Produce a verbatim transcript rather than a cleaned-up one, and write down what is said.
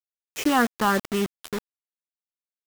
Часто ответьте.